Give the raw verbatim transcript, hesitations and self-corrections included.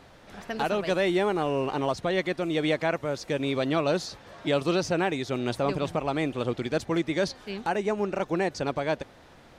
Ara el que dèiem, en l'espai aquest on hi havia carpes que ni banyoles i els dos escenaris on estaven fent els parlaments, les autoritats polítiques, ara hi ha un raconet, se n'ha apagat.